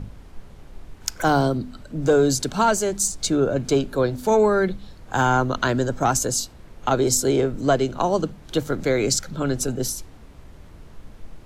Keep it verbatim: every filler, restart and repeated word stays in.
um, those deposits to a date going forward. Um, I'm in the process, obviously, of letting all the different various components of this